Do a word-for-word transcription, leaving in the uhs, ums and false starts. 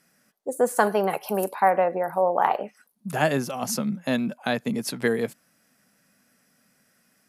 this is something that can be part of your whole life. That is awesome. And I think it's a very